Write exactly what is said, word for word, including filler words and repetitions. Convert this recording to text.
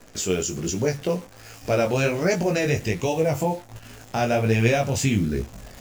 eso de su presupuesto para poder reponer este ecógrafo a la brevedad posible.